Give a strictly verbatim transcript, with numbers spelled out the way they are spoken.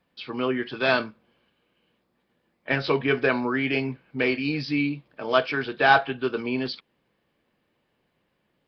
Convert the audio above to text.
familiar to them. And so give them reading made easy and lectures adapted to the meanest